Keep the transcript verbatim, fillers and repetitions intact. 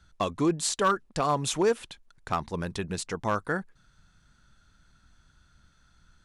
"A good start, Tom Swift," complimented Mister Parker.